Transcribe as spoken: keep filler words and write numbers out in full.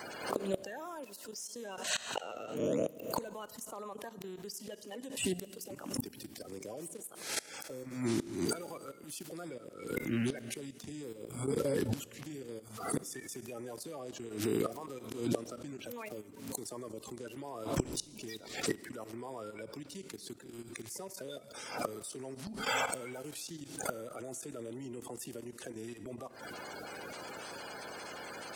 communautaire. Je suis aussi euh, collaboratrice parlementaire de, de Sylvia Pinal depuis bientôt cinq ans. Députée de Clermont-Ferrand. C'est ça. Euh, alors, euh, M. Bournal, euh, l'actualité euh, est bousculée euh, ces, ces dernières heures. Et je, je, avant d'entamer de, de, le chapitre ouais. euh, concernant votre engagement euh, politique et, et plus largement euh, la politique, ce que, quel sens, euh, selon vous, euh, la Russie euh, a lancé dans la nuit une offensive en Ukraine et bombarde